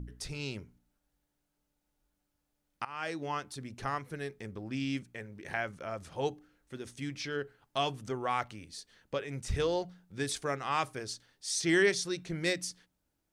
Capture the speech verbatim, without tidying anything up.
team. I want to be confident and believe and have, have hope for the future of the Rockies. But until this front office seriously commits